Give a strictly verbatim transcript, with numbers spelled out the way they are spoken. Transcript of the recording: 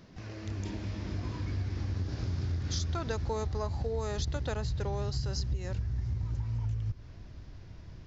что такое плохое что то расстроился сбер